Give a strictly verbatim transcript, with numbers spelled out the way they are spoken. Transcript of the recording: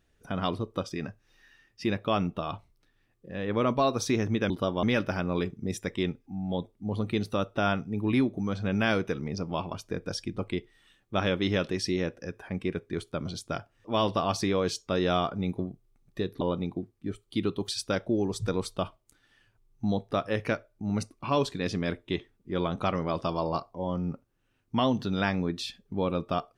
hän halusi ottaa siinä, siinä kantaa. Ja voidaan palata siihen, että mitä mieltä hän oli mistäkin, mutta minusta on kiinnostavaa, että tämä niin liukui myös hänen näytelmiinsä vahvasti. Että tässäkin toki vähän jo vihjeltiin siihen, että, että hän kirjoitti just tämmöisestä valta-asioista ja niin kuin, tietyllä niin kuin just kidutuksesta ja kuulustelusta. Mutta ehkä mun mielestä hauskin esimerkki jollain karmivalla tavalla on Mountain Language vuodelta